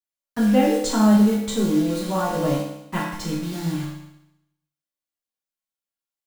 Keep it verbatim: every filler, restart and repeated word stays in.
I'm very tired of it too, he was wide awake, active now.